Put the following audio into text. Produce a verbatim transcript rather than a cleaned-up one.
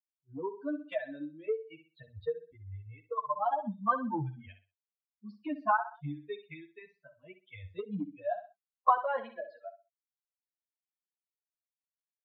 Local canal में एक चंचल पिल्ले ने तो हमारा मन मोह लिया। उसके साथ खेलते खेलते समय कैसे बीत गया पता ही न चला।